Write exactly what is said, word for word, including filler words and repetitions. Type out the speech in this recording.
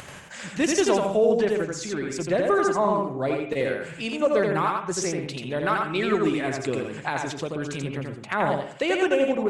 This is a whole different series. So Denver is hung right there. Even though they're not the same team, they're not nearly as good as this Clippers team in terms of talent, they have been able to